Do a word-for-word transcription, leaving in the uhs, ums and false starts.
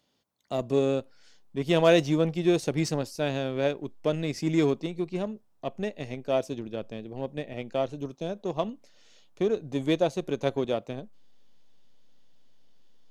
अब देखिए हमारे जीवन की जो सभी समस्याएँ हैं वह उत्पन्न इसीलिए होती हैं क्योंकि हम अपने अहंकार से जुड़ जाते हैं। जब हम अपने अहंकार से जुड़ते हैं तो हम फिर दिव्यता से पृथक हो जाते हैं।